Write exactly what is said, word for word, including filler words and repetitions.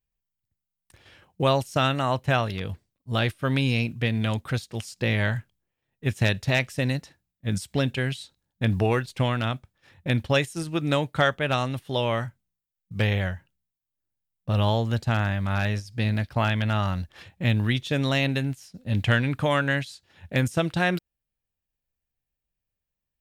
Well, son, I'll tell you, life for me ain't been no crystal stair. It's had tacks in it, and splinters, and boards torn up, and places with no carpet on the floor, bare. But all the time I's been a-climbin' on, and reachin' landin's, and turnin' corners, and sometimes